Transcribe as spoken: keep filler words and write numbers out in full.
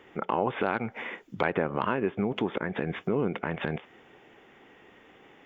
Aussagen bei der Wahl des Notrufs eins eins null und eins eins